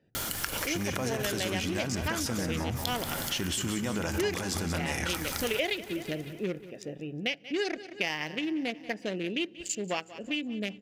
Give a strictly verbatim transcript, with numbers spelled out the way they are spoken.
Je n'ai pas être très original, mais personnellement, j'ai le souvenir de la tendresse de ma mère. Se oli erityisen jyrkkä se rinne. Jyrkkää rinnettä, se oli lipsuva rinne.